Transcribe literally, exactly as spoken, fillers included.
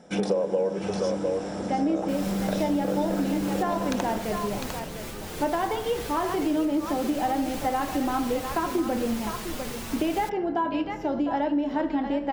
करने से शरिया कोर्ट ने साफ इनकार कर दिया। बता दें कि हाल के दिनों में सऊदी अरब में तलाक के मामले काफ़ी बढ़े हैं। डेटा के मुताबिक सऊदी अरब में हर घंटे